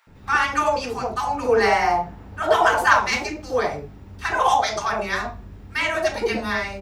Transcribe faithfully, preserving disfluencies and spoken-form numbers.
บ้านโดมีคนต้องดูแลเราต้องรักษาแม่ที่ป่วยถ้าเราออกไปตอนเนี้ยแม่เราจะเป็นยังไง